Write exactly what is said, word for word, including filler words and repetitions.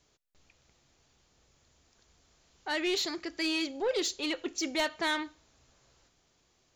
а вишенка ты есть будешь или у тебя там